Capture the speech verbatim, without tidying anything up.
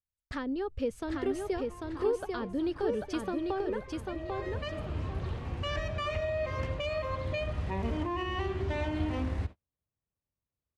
ସ୍ଥାନୀୟ ଫ୍ୟାସନ୍ ଦୃଶ୍ୟ ଖୁବ୍ ଆଧୁନିକ ରୁଚି ସମ୍ପନ୍ନ ରୁଚି ସମ୍ପନ୍ନ